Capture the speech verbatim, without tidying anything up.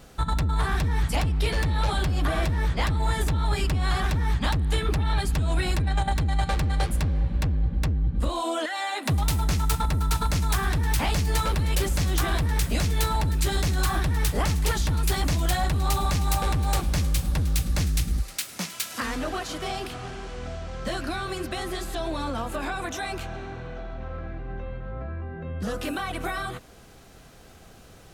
Take it now or leave it. Now is all we got. Nothing promised, no regrets. Voulez-vous? Ain't no big decision. You know what to do. Like a chance, voulez-vous? I know what you think. The girl means business, so I'll offer her a drink. Looking mighty proud.